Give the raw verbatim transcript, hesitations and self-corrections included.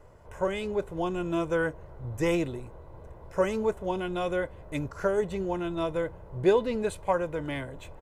praying with one another daily, praying with one another, encouraging one another, building this part of their marriage.